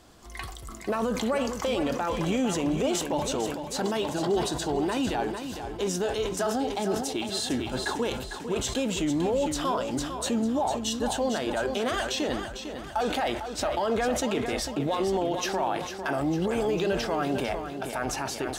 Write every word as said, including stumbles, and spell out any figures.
Now, the great thing about using this bottle to make the water tornado is that it doesn't empty super quick, which gives you more time to watch the tornado in action. Okay, so I'm going to give this one more try, and I'm really going to try and get a fantastic